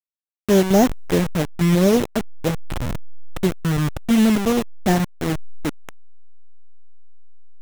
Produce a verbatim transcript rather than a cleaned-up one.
The lecture has no objection to unreasonable